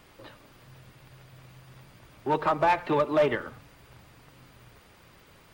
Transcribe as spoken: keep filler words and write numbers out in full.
We'll come back to it later.